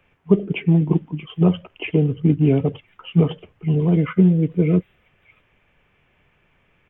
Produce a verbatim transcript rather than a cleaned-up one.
Вот почему группа государств, членов Лиги арабских государств, приняла решение воздержаться.